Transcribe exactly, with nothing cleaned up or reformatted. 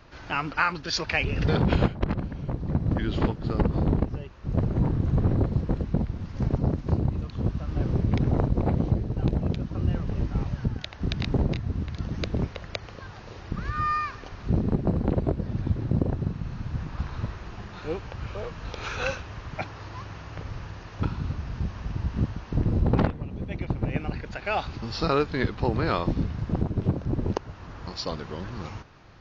I'm, I'm dislocated. He just fucks up. Oh, oh, oh. You want to be bigger for me and then I could take off. I don't think it'd pull me off. That sounded wrong, didn't it?